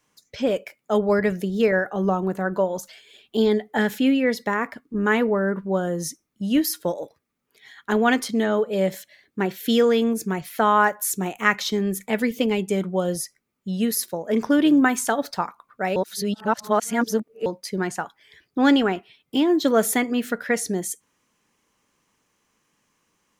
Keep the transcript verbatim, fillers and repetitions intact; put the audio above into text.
pick a word of the year along with our goals. And a few years back, my word was useful. I wanted to know if my feelings, my thoughts, my actions, everything I did was useful, including my self-talk, right? So you have to to myself. Well, anyway, Angela sent me for Christmas